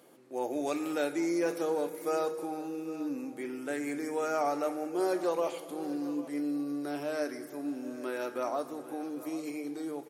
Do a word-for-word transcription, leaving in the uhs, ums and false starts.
وهو الذي يتوفاكم بالليل ويعلم ما جرحتم بالنهار ثم يبعثكم فيه ليقيم